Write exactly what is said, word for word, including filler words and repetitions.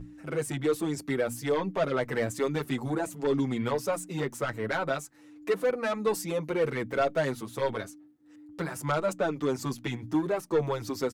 Recibió su inspiración para la creación de figuras voluminosas y exageradas que Fernando siempre retrata en sus obras, plasmadas tanto en sus pinturas como en sus